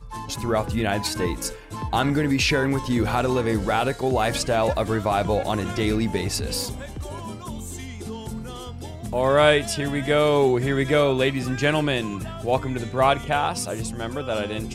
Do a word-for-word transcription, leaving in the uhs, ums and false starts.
throughout the United States. I'm going to be sharing with you how to live a radical lifestyle of revival on a daily basis. All right, here we go. Here we go, ladies and gentlemen. Welcome to the broadcast. I just remembered that I didn't